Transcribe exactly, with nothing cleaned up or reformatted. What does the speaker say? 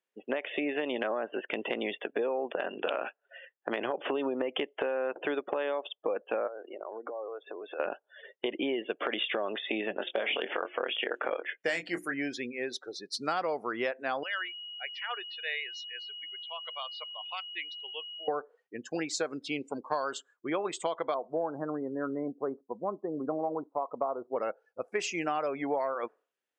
next season, you know, as this continues to build. And, uh, I mean, hopefully we make it uh, through the playoffs. But, uh, you know, regardless, it was a, it is a pretty strong season, especially for a first-year coach. Thank you for using is, because it's not over yet. Now, Larry, I touted today as, as we would talk about some of the hot things to look for in twenty seventeen from cars. We always talk about Warren Henry and their nameplates, but one thing we don't always talk about is what a aficionado you are of